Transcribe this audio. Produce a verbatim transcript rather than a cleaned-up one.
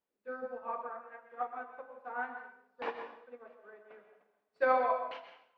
durable hopper. I'm going to have to drop mine a couple of times. So it's pretty much brand new. So